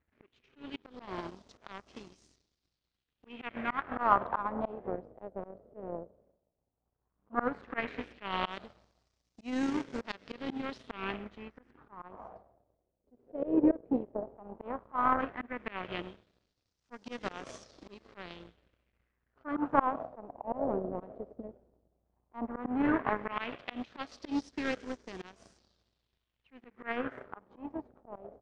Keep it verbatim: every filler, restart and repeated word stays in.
which truly belong to our peace. We have not loved our neighbors as ourselves. Most gracious God, you who have given your Son, Jesus Christ, to save your people from their folly and rebellion, forgive us, we pray. Cleanse us from all unrighteousness, and renew a right and trusting spirit within us. Through the grace of Jesus Christ,